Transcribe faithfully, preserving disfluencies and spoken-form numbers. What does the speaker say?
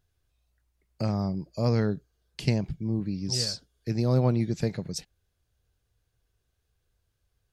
um, other camp movies. Yeah. And the only one you could think of was